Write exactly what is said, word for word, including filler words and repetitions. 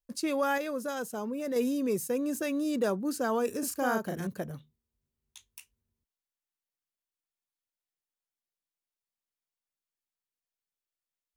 cewa yau za a samu yanayi mai sanyi-sanyi da busawar iska kaɗan-kaɗan.